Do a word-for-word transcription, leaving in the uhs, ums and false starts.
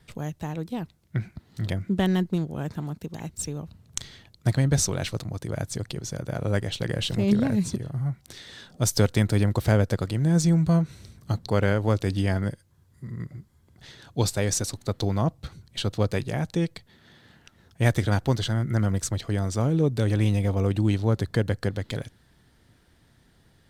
voltál, ugye? Igen. Benned mi volt a motiváció? Nekem egy beszólás volt a motiváció, képzeld el, a leges-legelső motiváció. Aha. Az történt, hogy amikor felvettek a gimnáziumba, akkor volt egy ilyen osztályösszeszoktató nap, és ott volt egy játék. A játékra már pontosan nem emlékszem, hogy hogyan zajlott, de hogy a lényege valahogy új volt, hogy körbe-körbe kellett